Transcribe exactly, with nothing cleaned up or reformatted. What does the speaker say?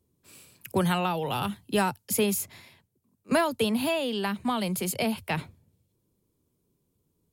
kun hän laulaa. Ja siis me oltiin heillä, mä olin siis ehkä